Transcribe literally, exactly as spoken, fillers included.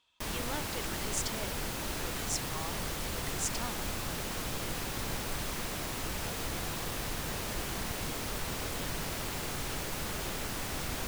He loved it with his tail, with his paw, with his tongue.